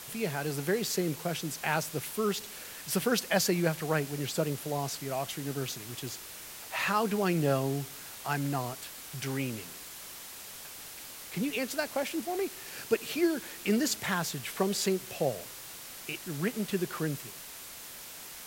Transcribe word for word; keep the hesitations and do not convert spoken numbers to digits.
Thea had is the very same questions asked the first, it's the first essay you have to write when you're studying philosophy at Oxford University, which is, how do I know I'm not dreaming? Can you answer that question for me? But here in this passage from Saint Paul, it, written to the Corinthians,